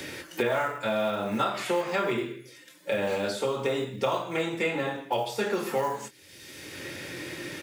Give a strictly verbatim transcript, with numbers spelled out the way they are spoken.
They are uh, not so heavy, uh, so they don't maintain an obstacle for